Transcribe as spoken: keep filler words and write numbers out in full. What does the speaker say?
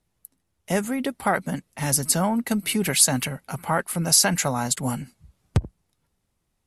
Every department has its own computer center apart from the centralized one.